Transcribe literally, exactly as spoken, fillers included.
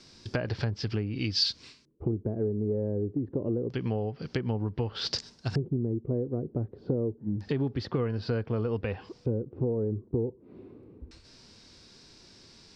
He's better defensively. He's probably better in the air. He's got a little bit more, a bit more robust. I think he may play it right back, so mm. it will be squaring the circle a little bit for, for him. But